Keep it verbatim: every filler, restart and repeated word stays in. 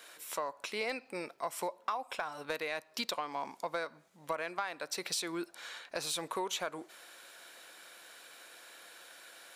for klienten at få afklaret, hvad det er, de drømmer om, og hvad, hvordan vejen dertil kan se ud. Altså som coach har du